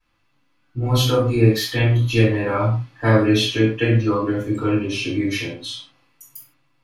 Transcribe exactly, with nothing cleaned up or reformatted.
Most of the extant genera have restricted geographical distributions.